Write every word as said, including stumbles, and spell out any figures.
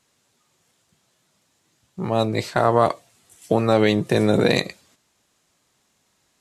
Manejaba una veintena de